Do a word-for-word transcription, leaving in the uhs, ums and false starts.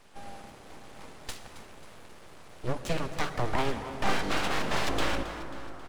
Yo quiero Taco Bell.